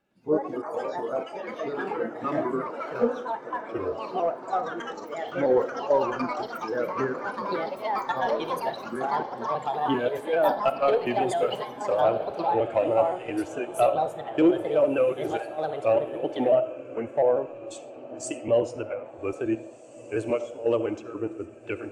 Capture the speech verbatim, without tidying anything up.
Working also at a number of more programs that we have here. Yeah, I'm not Cuban, so I won't comment on interesting. Uh, the only thing I'll note is that uh, the Ultimat wind farm receives most of the publicity. It is much smaller wind turbines with different